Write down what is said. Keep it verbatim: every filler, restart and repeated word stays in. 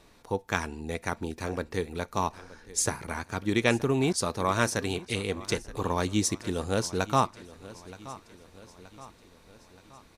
พบกันนะครับมีทั้งบันเทิงและก็สาระครับอยู่ด้วยกันตรงนี้สทรห้าสัตหีบ เอ เอ็ม เจ็ดร้อยยี่สิบ กิโลเฮิรตซ์แล้วก็